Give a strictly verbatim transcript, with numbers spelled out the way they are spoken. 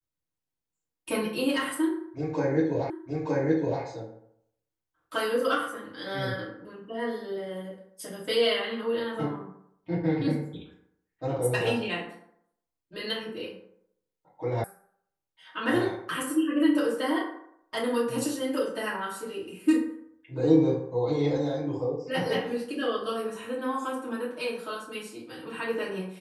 كان ايه احسن؟ مين قائمته أح- مين قائمته احسن؟ قيمته احسن. مم. آه بمنتهى الشفافية يعني هقول انا طبعا. انا قائمته مستحيل احسن. يعني. من ناحية ايه؟ كل حاجه. كل عامة حاجه. حاسة ان حاجات انت قلتها انا ما قلتهاش مم. عشان انت قلتها، معرفش ليه. ده ايه ده؟ هو ايه انا عنده خلاص. لا لا مش كده والله، بس حسيت ان هو خلاص، طب ما ده اتقال خلاص ماشي، ما نقول حاجة تانية.